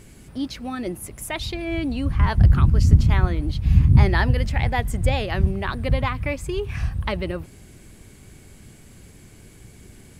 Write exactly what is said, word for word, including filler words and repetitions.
Each one in succession, you have accomplished the challenge. And I'm gonna try that today. I'm not good at accuracy. I've been a